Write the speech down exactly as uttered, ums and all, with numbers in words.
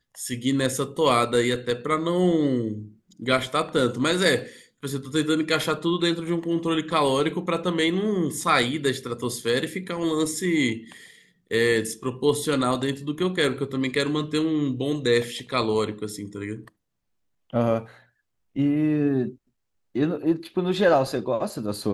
seguir nessa toada aí, até pra não gastar tanto. Mas é, tipo assim, eu tô tentando encaixar tudo dentro de um controle calórico pra também não sair da estratosfera e ficar um lance é, desproporcional dentro do que eu quero, porque eu também quero manter um bom déficit calórico, assim, tá ligado? Aham. E, e, no- e, tipo, no geral, você gosta da sua